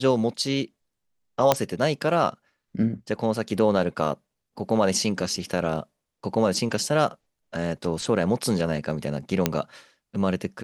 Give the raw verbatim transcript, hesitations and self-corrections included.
上持ち合わせてないから、うん、じゃあこの先どうなるか、ここまで進化してきたら、ここまで進化したら、えっと、将来持つんじゃないかみたいな議論が生まれてく